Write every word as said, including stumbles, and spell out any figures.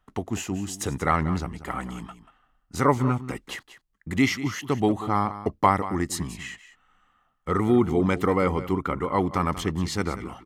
pokusů s centrálním zamykáním. Zrovna teď, když už to bouchá o pár ulic níž. Rvu dvoumetrového Turka do auta na přední sedadlo.